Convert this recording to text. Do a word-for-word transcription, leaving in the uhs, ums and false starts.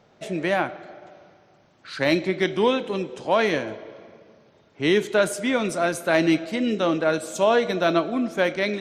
Werk. Schenke Geduld und Treue. Hilf, dass wir uns als deine Kinder und als Zeugen deiner unvergänglichen